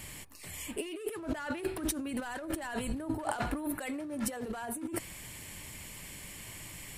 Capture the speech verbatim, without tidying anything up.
ED के मुताबिक कुछ उम्मीदवारों के आवेदनों को अप्रूव करने में जल्दबाजी